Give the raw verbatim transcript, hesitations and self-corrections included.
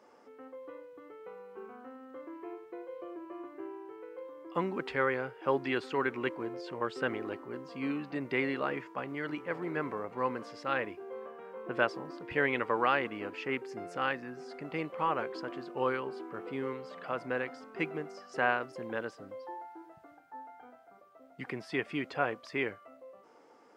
Unguentaria held the assorted liquids, or semi-liquids, used in daily life by nearly every member of Roman society. The vessels, appearing in a variety of shapes and sizes, contained products such as oils, perfumes, cosmetics, pigments, salves, and medicines. You can see a few types here.